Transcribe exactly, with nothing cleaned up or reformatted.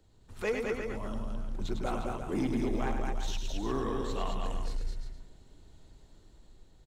Favorite one was about radioactive squirrel zombies.